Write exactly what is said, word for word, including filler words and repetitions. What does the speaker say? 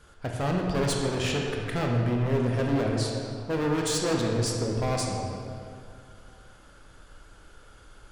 I found a place where the ship could come and be near the heavy ice, over which sledging is still possible.